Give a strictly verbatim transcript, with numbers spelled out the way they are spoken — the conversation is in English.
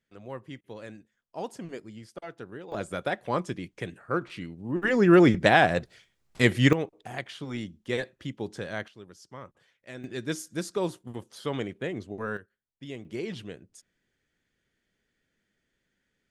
the more people, and ultimately you start to realize that that quantity can hurt you really, really bad if you don't actually get people to actually respond. And this this goes with so many things where the engagement